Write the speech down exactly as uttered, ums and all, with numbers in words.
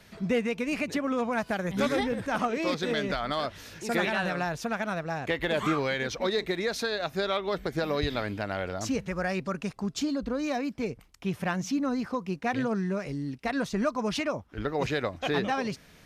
Desde que dije Che Boludo, buenas tardes, todo inventado. ¿eh? Todo es inventado, ¿no? Son las ganas de hablar, son las ganas de hablar. Qué creativo eres. Oye, querías hacer algo especial hoy en La Ventana, ¿verdad? Sí, esté por ahí, porque escuché el otro día, ¿viste? Que Francino dijo que Carlos, lo, el, Carlos el Loco Boyero. El Loco Boyero, sí. Andaba el